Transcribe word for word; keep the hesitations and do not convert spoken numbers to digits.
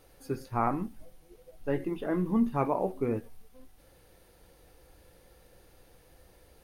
haben, seitdem ich einen Hund habe, aufgehört.